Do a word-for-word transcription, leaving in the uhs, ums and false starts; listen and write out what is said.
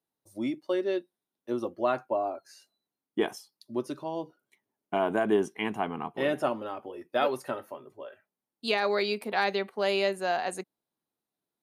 we played it, it was a black box. Yes. What's it called? Uh, that is Anti-Monopoly. Anti-Monopoly. That was kind of fun to play. Yeah, where you could either play as a as a